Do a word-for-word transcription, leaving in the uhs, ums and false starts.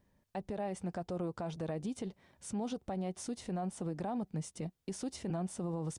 опираясь на которую каждый родитель сможет понять суть финансовой грамотности и суть финансового воспитания.